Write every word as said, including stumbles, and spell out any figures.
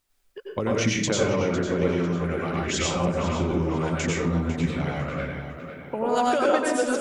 Why don't you tell everybody a little bit about yourself and who will enter and you can. Well, I've got